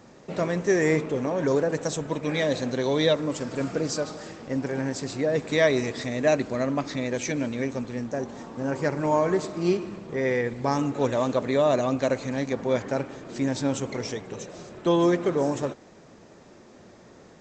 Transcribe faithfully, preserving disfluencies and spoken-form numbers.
Justamente de esto, ¿no? Lograr estas oportunidades entre gobiernos, entre empresas, entre las necesidades que hay de generar y poner más generación a nivel continental de energías renovables y eh, bancos, la banca privada, la banca regional que pueda estar financiando esos proyectos. Todo esto lo vamos a